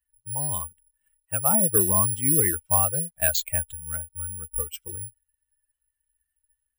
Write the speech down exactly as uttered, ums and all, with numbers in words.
"Maud, have I ever wronged you or your father?" asked Captain Rattlin reproachfully.